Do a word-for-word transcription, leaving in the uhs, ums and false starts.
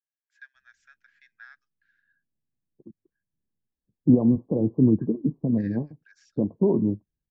Semana Santa, finado. E é um estresse muito grande também, É né? uma O pressão. tempo todo.